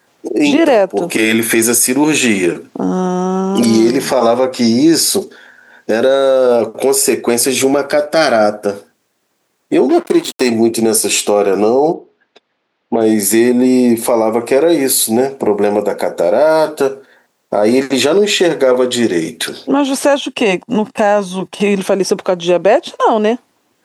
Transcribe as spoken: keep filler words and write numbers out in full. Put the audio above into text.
Então, direto. Porque ele fez a cirurgia. Ah. E ele falava que isso era consequência de uma catarata. Eu não acreditei muito nessa história, não. Mas ele falava que era isso, né? Problema da catarata. Aí ele já não enxergava direito. Mas você acha o quê? No caso que ele faleceu por causa de diabetes? Não, né?